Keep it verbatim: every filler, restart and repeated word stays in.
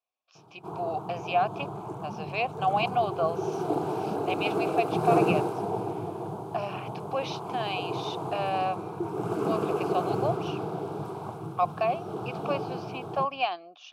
tipo asiático, estás a ver? Não é noodles, nem mesmo efeito esparguete. Uh, depois tens uh, outra que é só legumes, ok? E depois os italianos